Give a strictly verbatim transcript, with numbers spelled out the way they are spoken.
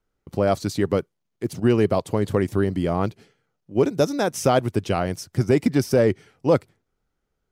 the playoffs this year, but it's really about twenty twenty-three and beyond. Wouldn't doesn't that side with the Giants? Because they could just say, look,